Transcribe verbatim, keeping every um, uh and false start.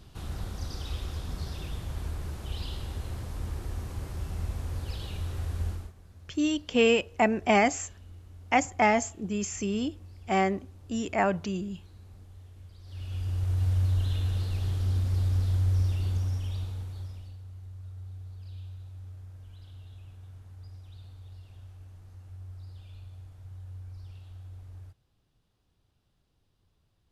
P K M S, S S D C, and E L D.